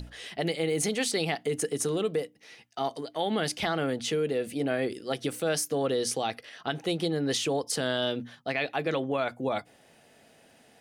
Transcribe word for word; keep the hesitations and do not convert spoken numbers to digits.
And and it's interesting how it's it's a little bit uh, almost counterintuitive, you know, like your first thought is like, I'm thinking in the short term, like I, I got to work, work.